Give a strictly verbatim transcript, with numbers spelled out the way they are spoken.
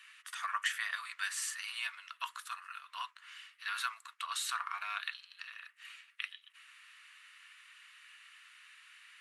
متتحركش فيها قوي، بس هي من اكتر الرياضات اللي مثلا ممكن تأثر على ال